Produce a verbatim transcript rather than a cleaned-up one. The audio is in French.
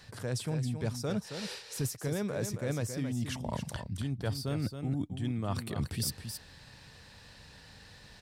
création, création d'une personne, personne. Ça, c'est, quand ça, même, c'est, quand même, c'est quand même assez, assez unique, je crois. D'une personne, personne ou d'une marque. marque. Puisque, puisque